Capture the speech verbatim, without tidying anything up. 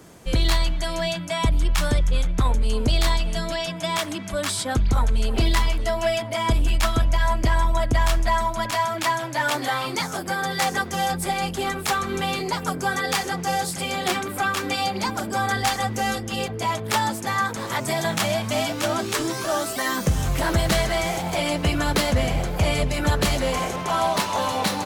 Me like the way that he put it on me. Me like the way that he push up on me. Me like the way that he go down, down, what down, down, what down, down, down, down. Never gonna let no girl take him from me. Never gonna let no girl steal him from me. Never gonna let a girl get that close now. I tell her, baby, you're too close now. Come here, baby, hey, be my baby, hey, be my baby, oh, oh.